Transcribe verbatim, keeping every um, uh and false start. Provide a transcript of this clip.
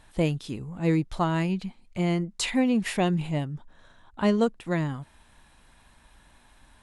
"Thank you," I replied, and turning from him, I looked round.